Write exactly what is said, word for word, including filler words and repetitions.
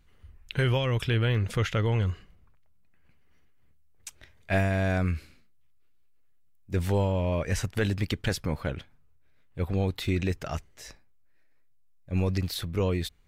Hur var det att kliva in första gången? Eh, det var, jag satt väldigt mycket press på mig själv. Jag kommer ihåg tydligt att jag mådde inte så bra just